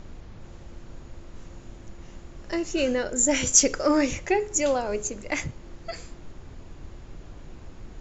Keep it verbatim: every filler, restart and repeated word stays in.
афина зайчик ой как дела у тебя